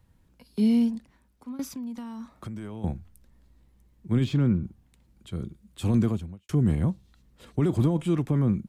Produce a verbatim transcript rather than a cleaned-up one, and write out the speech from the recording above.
예, 고맙습니다. 근데요, 은희 씨는 저, 저런 데가 정말 처음이에요? 원래 고등학교 졸업하면